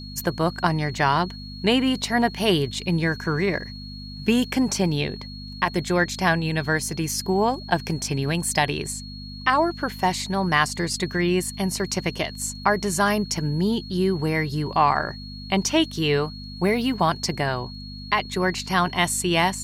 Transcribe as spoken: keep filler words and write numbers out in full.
the book on your job, maybe turn a page in your career. Be continued at the Georgetown University School of Continuing Studies. Our professional master's degrees and certificates are designed to meet you where you are and take you where you want to go. At Georgetown S C S,